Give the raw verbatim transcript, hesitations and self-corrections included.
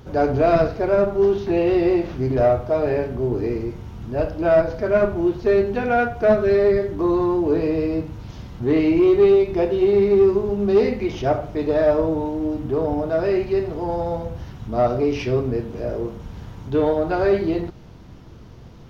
Dadla scarabuse di la cargoe, Dadla scarabuse della cargoe, Vele gadiu megi chappedau, Dona yen ron, Marie chomebau, Dona yen